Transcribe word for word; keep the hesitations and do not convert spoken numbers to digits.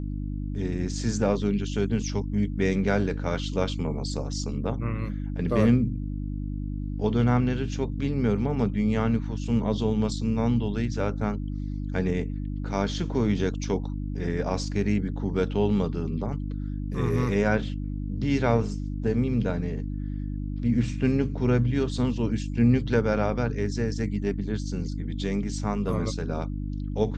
Eee, siz de az önce söylediğiniz çok büyük bir engelle karşılaşmaması aslında. Hı, Hani doğru. benim o dönemleri çok bilmiyorum ama dünya nüfusunun az olmasından dolayı zaten hani karşı koyacak çok e, askeri bir kuvvet olmadığından Hı e, hı. eğer biraz demeyeyim de hani bir üstünlük kurabiliyorsanız o üstünlükle beraber eze eze gidebilirsiniz gibi. Cengiz Han da Doğru. mesela ok